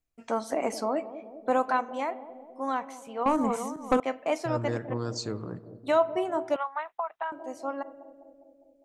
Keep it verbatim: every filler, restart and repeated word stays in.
Entonces, eso es. Pero cambiar con acciones, porque eso es lo que te- Cambiar con acción, ¿eh? yo opino que lo más importante son las